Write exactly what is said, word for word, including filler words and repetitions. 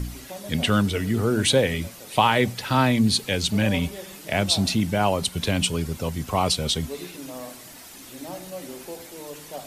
in terms of, you heard her say, five times as many absentee ballots potentially that they'll be processing.